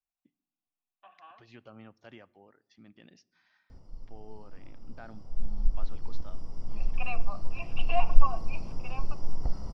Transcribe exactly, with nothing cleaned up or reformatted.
Ajá. pues yo también optaría por, si me entiendes, por eh, dar un, un paso al costado y decir Discrepo, como, discrepo, discrepo.